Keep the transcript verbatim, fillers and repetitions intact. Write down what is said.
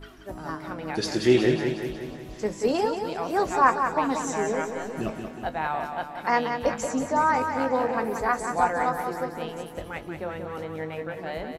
um, coming up. Just Davile. Hilsa, come see. About um, Exida, if you will, water and sewer things that might be going on in your neighborhood.